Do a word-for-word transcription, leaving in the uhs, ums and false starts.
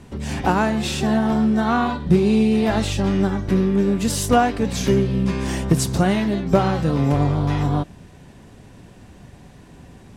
I shall not be, I shall not be moved, just like a tree that's planted by the water.